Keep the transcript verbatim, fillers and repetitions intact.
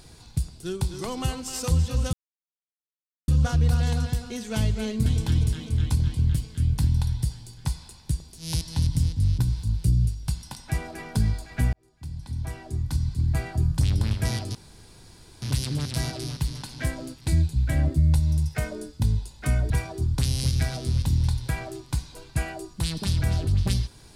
The Roman soldiers of Babylon is riding.